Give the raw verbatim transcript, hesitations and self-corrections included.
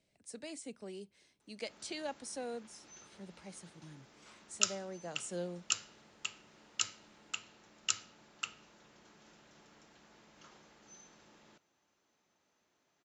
So basically, you get two episodes for the price of one. So there we go. So